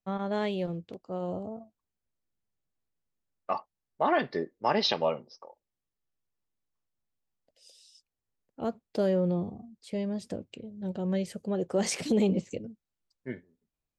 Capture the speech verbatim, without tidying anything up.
マーライオンとか、あ、マライオンってマレーシアもあるんですか？あったような、違いましたっけ？なんかあんまりそこまで詳しくないんですけど。うん。